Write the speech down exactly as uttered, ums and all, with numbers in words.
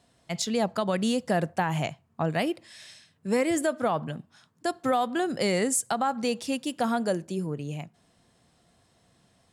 Actually, आपका body ये करता है. All right? Where is the problem? The problem is, अब आप देखिए कि कहाँ गलती हो रही है.